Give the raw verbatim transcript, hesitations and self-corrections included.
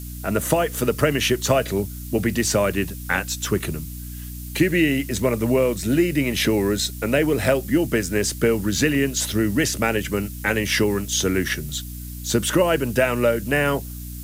and the fight for the Premiership title will be decided at Twickenham. Q B E is one of the world's leading insurers, and they will help your business build resilience through risk management and insurance solutions. Subscribe and download now